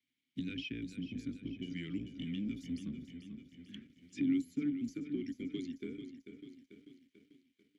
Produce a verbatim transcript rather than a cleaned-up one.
Il achève son concerto pour violon en mille neuf cent cinq. C'est le seul concerto du compositeur